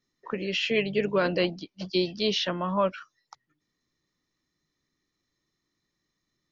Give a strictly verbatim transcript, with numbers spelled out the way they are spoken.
kuri ishuri ry'u Rwanda ryigisha amahoro